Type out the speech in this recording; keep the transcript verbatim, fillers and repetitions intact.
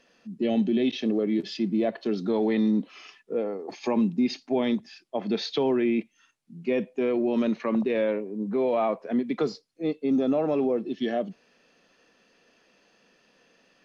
deambulation where you see the actors go in uh, from this point of the story, get the woman from there and go out. I mean, because in, in the normal world, if you have